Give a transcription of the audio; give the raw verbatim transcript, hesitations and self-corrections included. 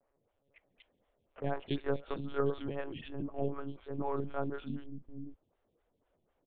Practice exercise management moments in order to understand